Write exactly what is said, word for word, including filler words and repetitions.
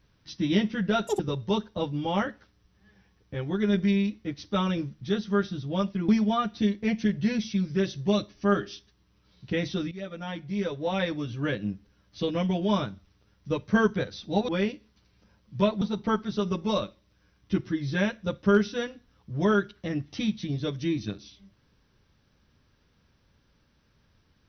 It's the introduction to the book of Mark, and we're going to be expounding just verses one through. We want to introduce you this book first, okay, so that you have an idea why it was written. So number one, the purpose. What was, wait, but what was the purpose of the book? To present the person, work, and teachings of Jesus.